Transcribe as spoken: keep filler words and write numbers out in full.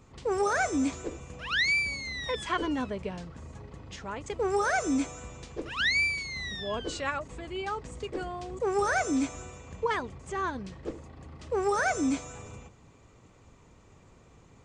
One! Let's have another go. Try to... One! Watch out for the obstacles. One! Well done. One!